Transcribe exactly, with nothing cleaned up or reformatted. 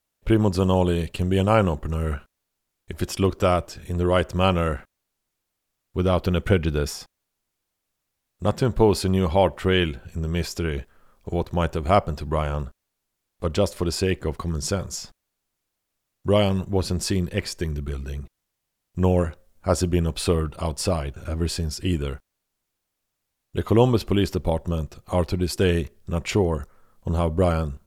Primo Zanoli can be an eye-opener if it's looked at in the right manner, without any prejudice. Not to impose a new hard trail in the mystery of what might have happened to Brian, but just for the sake of common sense. Brian wasn't seen exiting the building, nor has he been observed outside ever since either. The Columbus Police Department are to this day not sure on how Brian